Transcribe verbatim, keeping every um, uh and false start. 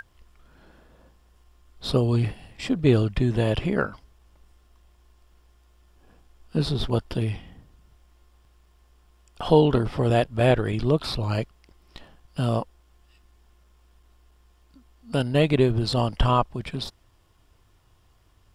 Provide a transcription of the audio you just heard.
So we should be able to do that here. This is what the holder for that battery looks like. Now, the negative is on top, which is